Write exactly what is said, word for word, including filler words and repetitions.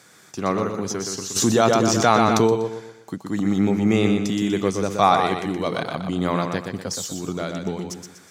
No, loro è come se avessero studiato così tanto i movimenti, le cose da fare, e più vabbè abbini a una tecnica assurda di Bones.